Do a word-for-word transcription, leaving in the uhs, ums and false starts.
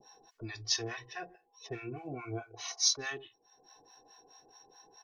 Nettat tennum tettess.